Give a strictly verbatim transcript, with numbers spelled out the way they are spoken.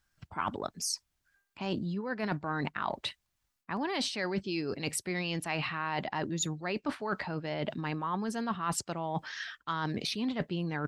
problems. Okay. You are going to burn out. I want to share with you an experience I had. Uh, it was right before COVID. My mom was in the hospital. Um, she ended up being there